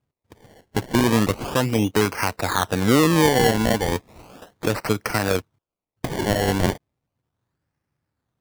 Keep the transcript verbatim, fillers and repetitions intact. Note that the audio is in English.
the feeling that something big had to happen one way or another just to kind of um,